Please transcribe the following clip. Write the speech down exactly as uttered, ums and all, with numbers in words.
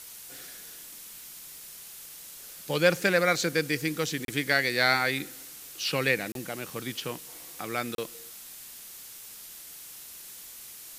Poder celebrar setenta y cinco significa que ya hay solera, nunca mejor dicho, hablando